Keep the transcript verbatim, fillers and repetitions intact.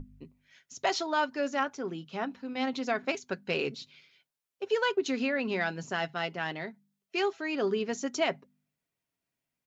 Special love goes out to Lee Kemp, who manages our Facebook page. If you like what you're hearing here on the Sci-Fi Diner, feel free to leave us a tip.